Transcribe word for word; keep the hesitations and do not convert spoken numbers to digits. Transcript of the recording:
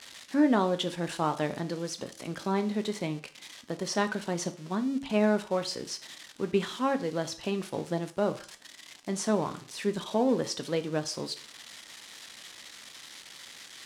Her knowledge of her father and Elizabeth inclined her to think that the sacrifice of one pair of horses would be hardly less painful than of both, and so on through the whole list of Lady Russell's